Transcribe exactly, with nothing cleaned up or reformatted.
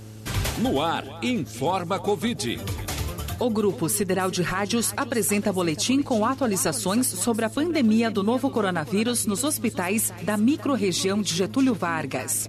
No ar, Informa Covid. O Grupo Sideral de Rádios apresenta boletim com atualizações sobre a pandemia do novo coronavírus nos hospitais da microrregião de Getúlio Vargas.